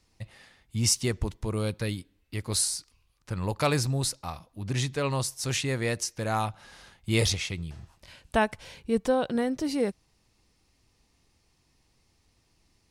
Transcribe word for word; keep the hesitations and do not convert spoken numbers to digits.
jistě podporujete jako ten lokalismus a udržitelnost, což je věc, která je řešením. Tak je to nejen to, že